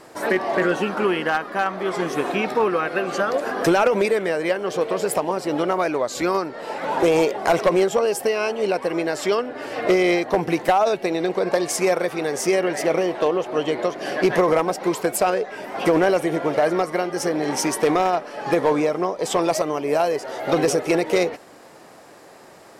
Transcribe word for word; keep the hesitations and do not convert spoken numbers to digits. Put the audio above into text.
¿Pero eso incluirá cambios en su equipo? ¿Lo ha revisado? Claro, míreme Adrián, nosotros estamos haciendo una evaluación eh, al comienzo de este año y la terminación eh, complicado, teniendo en cuenta el cierre financiero, el cierre de todos los proyectos y programas que usted sabe que una de las dificultades más grandes en el sistema de gobierno son las anualidades, donde se tiene que